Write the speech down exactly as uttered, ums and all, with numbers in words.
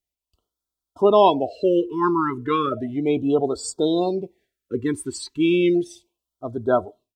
Put on the whole armor of God that you may be able to stand against the schemes of the devil.